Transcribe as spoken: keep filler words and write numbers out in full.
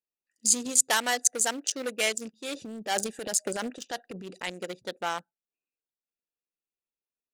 Sie hieß damals Gesamtschule Gelsenkirchen, da sie für das gesamte Stadtgebiet eingerichtet war.